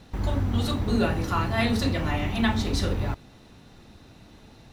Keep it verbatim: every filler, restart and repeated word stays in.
ก็รู้สึกเบื่อสิคะจะให้รู้สึกยังไงให้นั่งเฉยๆอะ